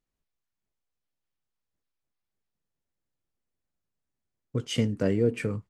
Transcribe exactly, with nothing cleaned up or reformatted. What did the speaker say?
ochenta y ocho.